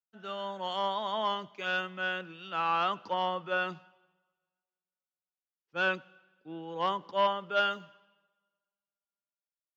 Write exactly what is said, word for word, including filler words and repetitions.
أدراك ما العقبة فك رقبة